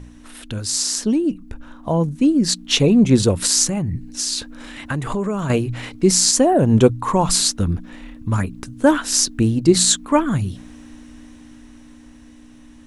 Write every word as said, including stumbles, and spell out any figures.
After sleep are these changes of sense, and Horai, discerned across them, might thus be described.